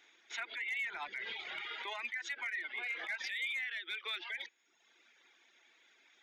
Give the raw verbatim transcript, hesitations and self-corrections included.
सबका यही हालात है, तो हम कैसे पढ़े अभी? सही कह रहे हैं, बिल्कुल।